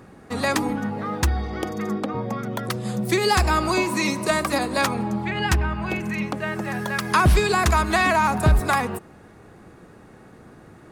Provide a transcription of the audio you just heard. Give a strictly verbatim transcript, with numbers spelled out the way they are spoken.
eleven. Feel like I'm Wheezy twenty eleven. Feel like I'm Wheezy twenty eleven. I feel like I'm Naira twenty nineteen.